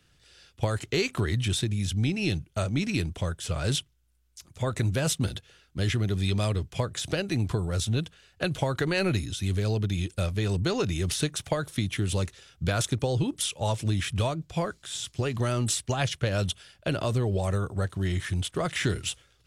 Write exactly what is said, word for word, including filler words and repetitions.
Park acreage, a city's median, uh, median park size. Park investment, measurement of the amount of park spending per resident. And park amenities, the availability, availability of six park features like basketball hoops, off-leash dog parks, playgrounds, splash pads, and other water recreation structures.